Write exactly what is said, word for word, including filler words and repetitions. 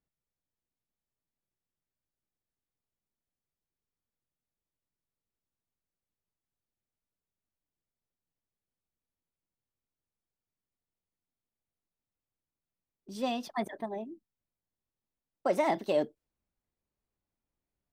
Gente, mas eu também. Pois é, porque eu